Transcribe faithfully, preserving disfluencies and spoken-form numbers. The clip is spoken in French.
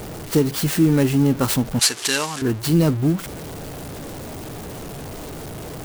tel qu'il fut imaginé par son concepteur, le Dynaboo.